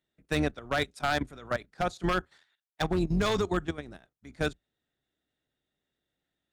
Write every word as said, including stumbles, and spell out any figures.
thing at the right time for the right customer. And we know that we're doing that because